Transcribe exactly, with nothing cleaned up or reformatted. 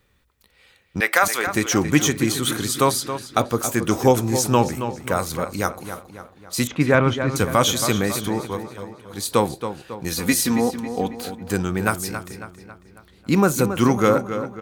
Не казвайте, че обичате Исус Христос, а пък сте духовни сноби, казва Яков. Всички вярващи са ваше семейство в Христово, независимо от деноминациите. Има за друга